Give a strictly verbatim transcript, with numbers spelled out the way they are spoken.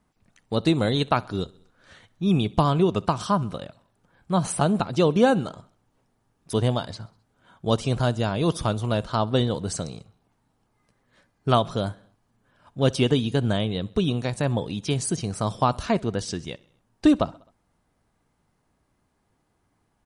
我对门一大哥，一米八六的大汉子呀，那散打教练呢。昨天晚上，我听他家又传出来他温柔的声音：“老婆，我觉得一个男人不应该在某一件事情上花太多的时间，对吧？”